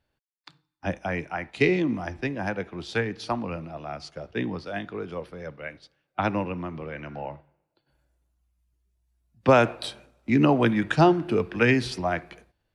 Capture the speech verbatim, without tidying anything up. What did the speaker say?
I, I, I came, I think I had a crusade somewhere in Alaska. I think it was Anchorage or Fairbanks. I don't remember anymore. But, you know, when you come to a place like